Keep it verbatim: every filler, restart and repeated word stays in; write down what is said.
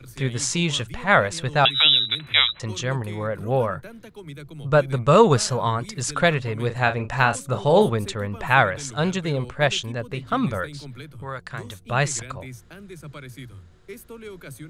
through the siege of Paris without and Germany were at war. But the bow whistle aunt is credited with having passed the whole winter in Paris under the impression that the Humberts were a kind of bicycle.